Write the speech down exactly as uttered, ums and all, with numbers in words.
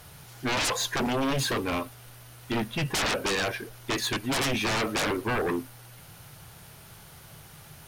Lorsque minuit sonna, il quitta la berge et se dirigea vers le Voreux.